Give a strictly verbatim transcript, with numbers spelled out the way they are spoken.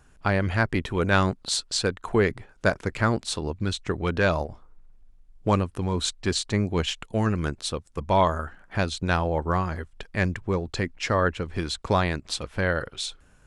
"I am happy to announce," said Quigg, "that the counsel of Mister Waddell, one of the most distinguished ornaments of the bar, has now arrived, and will take charge of his client's affairs."